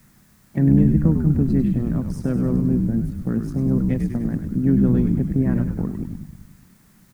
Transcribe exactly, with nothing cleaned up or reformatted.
A musical composition of several movements for a single instrument, usually the pianoforte.